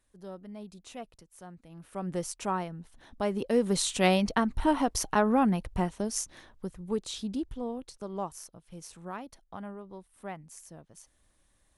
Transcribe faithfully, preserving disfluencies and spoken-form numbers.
D'Aubigné detracted something from this triumph by the overstrained and perhaps ironic pathos with which he deplored the loss of his right honourable friend's service.